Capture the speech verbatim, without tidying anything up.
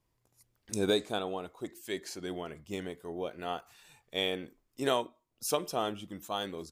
you know, they kind of want a quick fix, or they want a gimmick or whatnot. And, you know, sometimes you can find those